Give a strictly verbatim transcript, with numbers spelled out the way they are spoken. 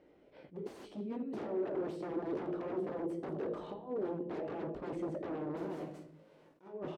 This view from our stability and confidence of the calling that God places in our lives. Our